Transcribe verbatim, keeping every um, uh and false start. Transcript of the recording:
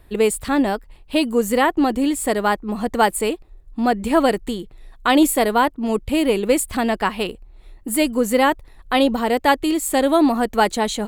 railway स्थानक हे गुजरातमधील सर्वात महत्त्वाचे, मध्यवर्ती आणि सर्वात मोठे रेल्वे स्थानक आहे, जे गुजरात आणि भारतातील सर्व महत्त्वाच्या